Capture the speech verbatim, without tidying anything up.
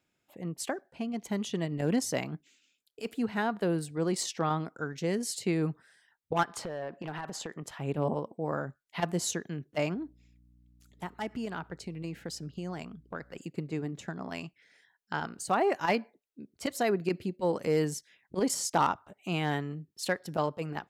and start paying attention and noticing if you have those really strong urges to want to, you know, have a certain title or have this certain thing. That might be an opportunity for some healing work that you can do internally. Um, so I, I tips I would give people is really stop and start developing that